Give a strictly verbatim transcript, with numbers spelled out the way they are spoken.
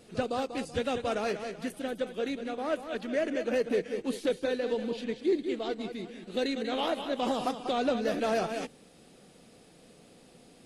जब आप इस जगह पर आए, जिस तरह जब गरीब नवाज अजमेर में गए थे, उससे पहले वो मुशरिकीन की वादी थी, गरीब नवाज ने वहां हक का अलम लहराया।